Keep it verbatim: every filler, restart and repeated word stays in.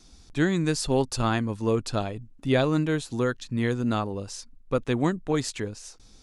During this whole time of low tide, the islanders lurked near the Nautilus, but they weren't boisterous.